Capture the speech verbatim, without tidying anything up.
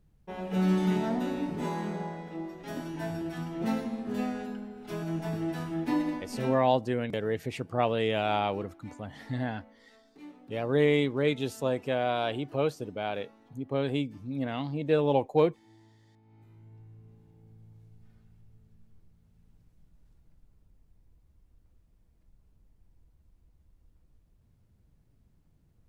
So we're all doing good. Ray Fisher probably uh, would have complained. Yeah, Ray. Ray just like uh, he posted about it. He po- He you know he did a little quote.